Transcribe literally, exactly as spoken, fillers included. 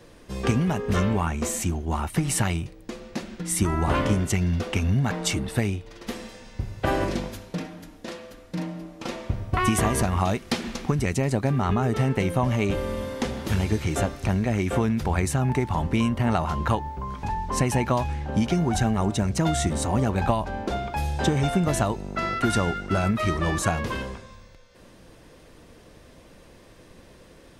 景物緬懷韶華飛逝，韶華見證景物全非。自細喺上海，潘姐姐就跟媽媽去聽地方戲，但係佢其實更加喜歡步喺收音機旁邊聽流行曲。細細個已經會唱偶像周璇所有嘅歌，最喜歡嗰首叫做《兩條路上》。